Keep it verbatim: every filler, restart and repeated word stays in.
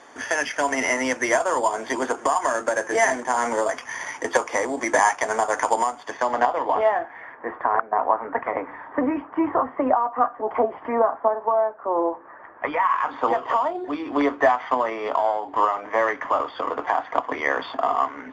finish filming any of the other ones. It was a bummer, but at the yeah. same time we were like, it's okay, we'll be back in another couple months to film another one. Yeah. This time that wasn't the case. So do you, do you sort of see our Pats encased you outside of work, or? Yeah, absolutely. Do you have time? We, we have definitely all grown very close over the past couple of years. Um,